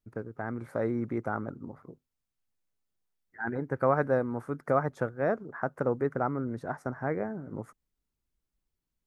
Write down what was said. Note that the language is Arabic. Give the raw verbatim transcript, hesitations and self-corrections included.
انت تتعامل في اي بيئة عمل المفروض. يعني انت كواحد المفروض كواحد شغال، حتى لو بيئة العمل مش احسن حاجة، المفروض